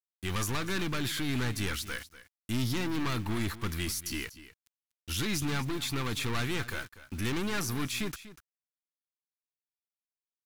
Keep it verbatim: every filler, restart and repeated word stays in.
и возлагали большие надежды, и я не могу их подвести. Жизнь обычного человека для меня звучит